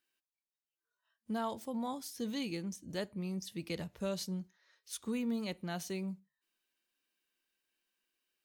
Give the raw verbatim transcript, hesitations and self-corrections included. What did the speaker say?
Now, for most civilians, that means we get a person screaming at nothing,